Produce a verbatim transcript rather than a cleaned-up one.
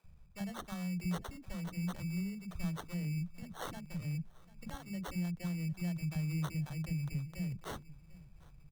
Satisfying these two forces and moving across waves, separately, without mixing up one with the other by region identity states.